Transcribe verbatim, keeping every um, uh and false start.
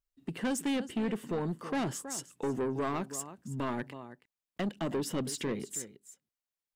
because they appear to form crusts over rocks, bark, and other substrates.